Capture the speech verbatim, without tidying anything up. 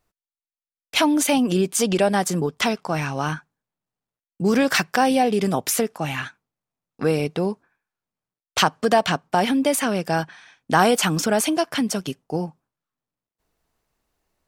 평생 일찍 일어나진 못할 거야와 물을 가까이 할 일은 없을 거야 외에도 바쁘다 바빠 현대사회가 나의 장소라 생각한 적 있고